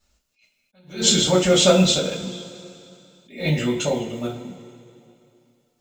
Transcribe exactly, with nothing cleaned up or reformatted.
"And this is what your son said," the angel told the man.